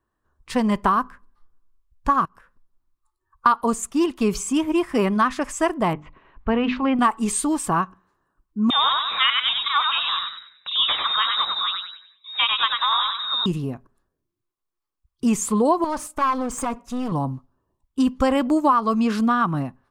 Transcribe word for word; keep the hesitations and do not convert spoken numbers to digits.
Чи не так? Так. А оскільки всі гріхи наших сердець перейшли на Ісуса, ми і Слово сталося тілом і перебувало між нами,